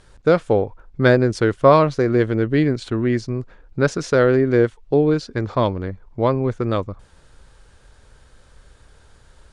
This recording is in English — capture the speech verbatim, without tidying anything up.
Therefore, men, in so far as they live in obedience to reason, necessarily live always in harmony, one with another.